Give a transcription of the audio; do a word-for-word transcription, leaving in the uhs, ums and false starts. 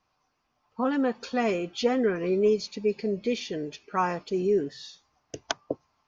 Polymer clay generally needs to be conditioned prior to use.